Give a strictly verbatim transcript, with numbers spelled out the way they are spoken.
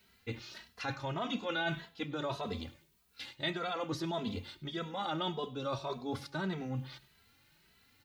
تکانا میکنن که براخا بگیم. یعنی داره الان بسید ما میگه میگه ما الان با براخا گفتنمون